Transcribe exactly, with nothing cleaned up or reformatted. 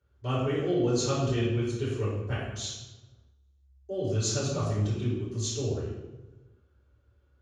but we always hunted with different packs. All this has nothing to do with the story."